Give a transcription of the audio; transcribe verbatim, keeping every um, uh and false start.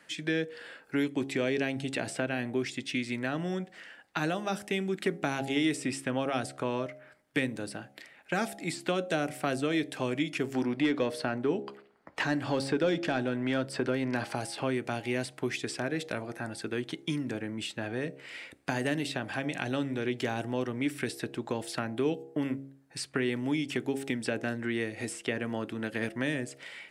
شده روی قوطی‌های رنگ هیچ اثر انگشتی چیزی نموند. الان وقت این بود که بقیه سیستما رو از کار بندازن. رفت ایستاد در فضای تاریک ورودی گاو صندوق. تنها صدایی که الان میاد صدای نفس‌های بقیه از پشت سرش، در واقع تنها صدایی که این داره میشنوه. بدنش هم همین الان داره گرما رو میفرسته تو گاو صندوق. اون اسپری مویی که گفتیم زدن روی حسگر مادون قرمز